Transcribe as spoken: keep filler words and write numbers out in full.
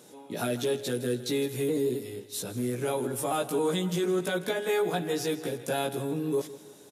يا جد الجفي سمير الفاتو هنجرو تكلي ونسكتاتهم